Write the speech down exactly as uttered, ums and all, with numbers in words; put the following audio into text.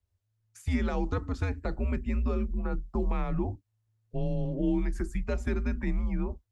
Si la otra persona está cometiendo algún acto malo o, o necesita ser detenido,